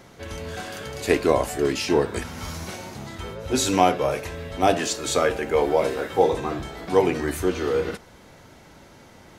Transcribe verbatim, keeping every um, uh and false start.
take off very shortly. This is my bike, and I just decided to go white. I call it my rolling refrigerator.